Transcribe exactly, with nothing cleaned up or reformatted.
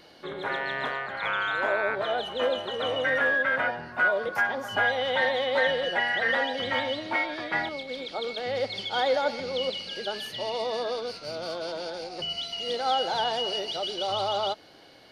I love you is unspoken in a language of love.